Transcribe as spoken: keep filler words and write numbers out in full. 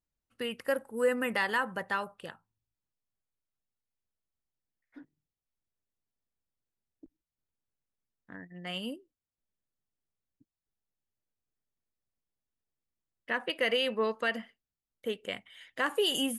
पीट कर कुएं में डाला, बताओ क्या। अ, नहीं। काफी करीब हो पर। ठीक है। काफी इजी